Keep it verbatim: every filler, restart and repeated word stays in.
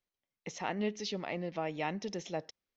Es handelt sich um eine Variante des lat.